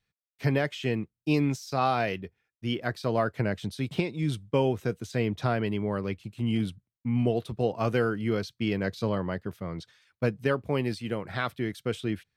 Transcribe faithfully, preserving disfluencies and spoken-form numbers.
connection inside the X L R connection. So you can't use both at the same time anymore. Like you can use multiple other U S B and X L R microphones. But their point is you don't have to, especially if